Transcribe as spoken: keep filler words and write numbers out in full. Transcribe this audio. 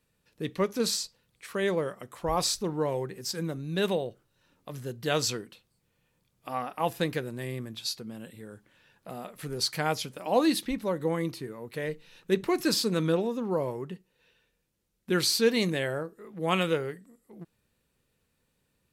They put this trailer across the road. It's in the middle of the desert. Uh, I'll think of the name in just a minute here uh, for this concert that all these people are going to, okay? They put this in the middle of the road. They're sitting there. One of the